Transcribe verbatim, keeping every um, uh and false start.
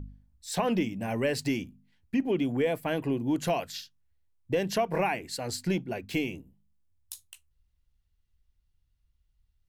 Sunday na rest day. People dey wear fine clothes go church, then chop rice and sleep like king.